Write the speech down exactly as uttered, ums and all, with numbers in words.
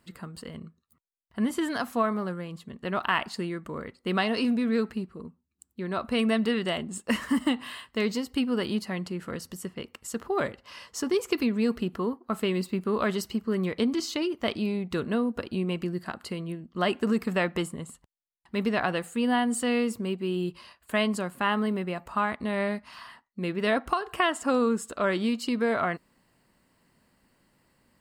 comes in. And this isn't a formal arrangement. They're not actually your board. They might not even be real people. You're not paying them dividends. They're just people that you turn to for a specific support. So these could be real people or famous people or just people in your industry that you don't know, but you maybe look up to and you like the look of their business. Maybe they're other freelancers, maybe friends or family, maybe a partner. Maybe they're a podcast host or a YouTuber or